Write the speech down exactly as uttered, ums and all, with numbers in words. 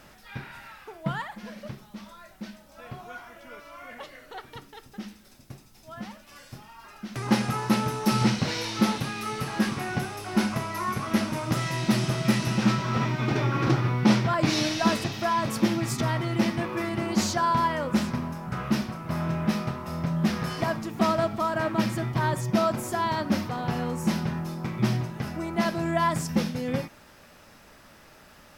What? What? While you were lost in France, we were stranded in the British Isles, left to fall apart amongst the passports and the files. We never asked for miracles.